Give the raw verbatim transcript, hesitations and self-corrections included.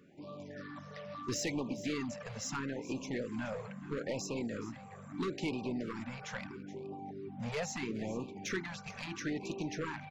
The signal begins at the sinoatrial node, or S A node, located in the right atrium. The S A node triggers the atria to contract,